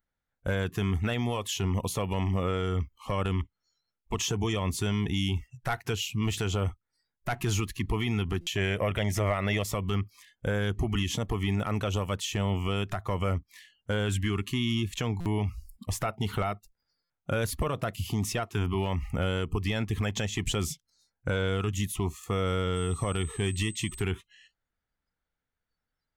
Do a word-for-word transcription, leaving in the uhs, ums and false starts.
tym najmłodszym osobom chorym, potrzebującym i tak też myślę, że takie zrzutki powinny być organizowane i osoby publiczne powinny angażować się w takowe zbiórki i w ciągu ostatnich lat sporo takich inicjatyw było podjętych, najczęściej przez rodziców chorych dzieci, których